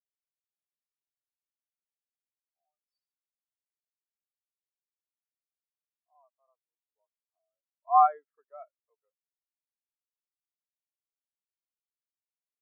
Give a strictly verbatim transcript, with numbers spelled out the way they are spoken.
Oh, I thought I was supposed to walk behind. I forgot. Okay.